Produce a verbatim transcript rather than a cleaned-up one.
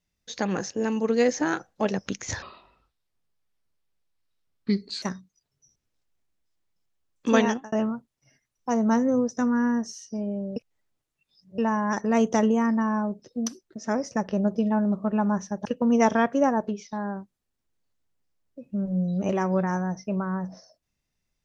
gusta más, la hamburguesa o la pizza? Pizza. Sí, Bueno, además, además me gusta más eh, la, la italiana, ¿sabes? La que no tiene a lo mejor la masa. Que comida rápida, la pizza mm, elaborada, así más.